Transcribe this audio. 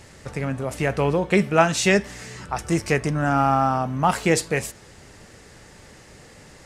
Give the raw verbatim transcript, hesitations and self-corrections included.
Prácticamente lo hacía todo. Cate Blanchett, actriz que tiene una magia especial.